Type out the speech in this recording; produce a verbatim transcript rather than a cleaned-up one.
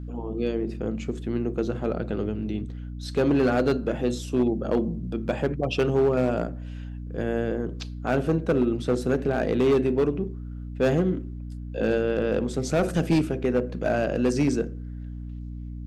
هو جامد فعلا، شفت منه كذا حلقة كانوا جامدين. بس كامل العدد بحسه او ب- بحبه عشان هو آه عارف انت المسلسلات العائلية دي برضو، فاهم؟ آه مسلسلات خفيفة كده بتبقى لذيذة.